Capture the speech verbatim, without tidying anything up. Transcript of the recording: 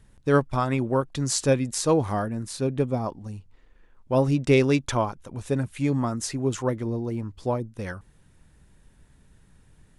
Thereupon he worked and studied so hard and so devoutly, while he daily taught, that within a few months he was regularly employed there.